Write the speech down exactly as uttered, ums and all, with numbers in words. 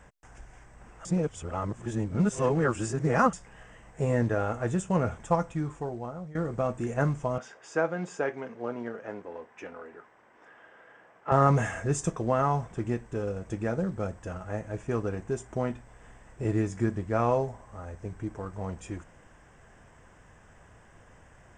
I'm using this low where is the out. And uh, I just want to talk to you for a while here about the M F O S seven segment linear envelope generator. Um, this took a while to get uh, together, but uh, I, I feel that at this point it is good to go. I think people are going to